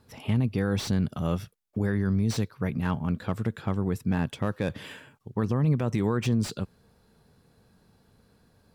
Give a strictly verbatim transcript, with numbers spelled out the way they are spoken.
Hannah Garrison of Wear Your Music right now on Cover to Cover with Matt Tarka. We're learning about the origins of